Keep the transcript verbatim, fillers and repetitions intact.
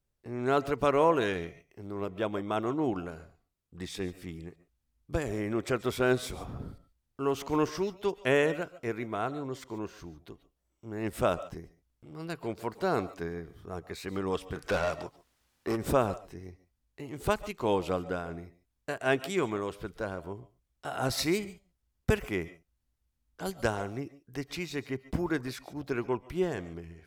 In altre parole, non abbiamo in mano nulla, disse infine. Beh, in un certo senso, lo sconosciuto era e rimane uno sconosciuto. E infatti, non è confortante, anche se me lo aspettavo. E infatti, e infatti cosa, Aldani? Eh, anch'io me lo aspettavo. Ah, sì? Perché? Aldani decise che pure discutere col P M